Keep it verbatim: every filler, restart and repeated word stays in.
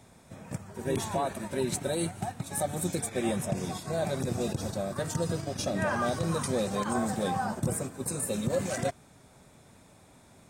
treizeci și patru, treizeci și trei și s-a văzut experiența lui și noi avem nevoie de așa. Avem și noi de Bocșan, dar mai avem nevoie de unul doi. Că sunt puțini seniori.